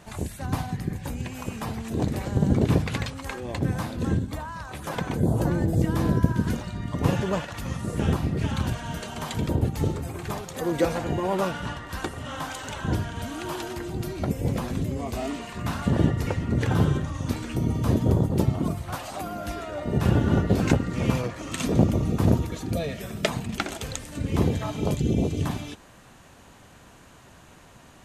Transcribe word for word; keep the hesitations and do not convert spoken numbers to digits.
Apa itu bang? Aduh, jangan sampai ke bawah bang.